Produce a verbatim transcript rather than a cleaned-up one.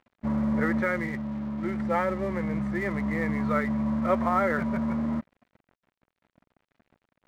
Every time you lose sight of him and then see him again, he's like up higher.